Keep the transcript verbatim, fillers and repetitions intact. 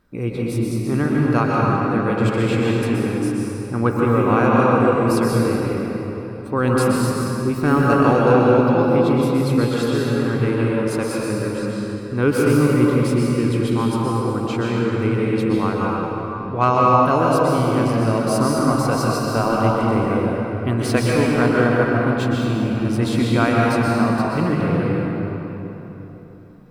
The agencies enter and document their registration activities, and with the reliability of certain data. For instance, we found that although multiple agencies registered in their data as sex offenders, no single agency is responsible for ensuring the data is reliable. While L S P has developed some processes to validate the data, and the Sexual Predator Apprehension Team has issued guidance on how to enter data,